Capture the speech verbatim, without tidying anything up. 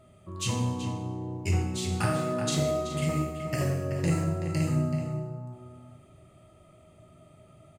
G H I J K L M N